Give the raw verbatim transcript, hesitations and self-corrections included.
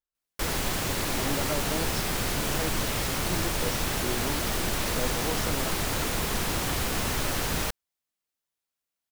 Andererseits halte ich diese Festlegung für große Macht.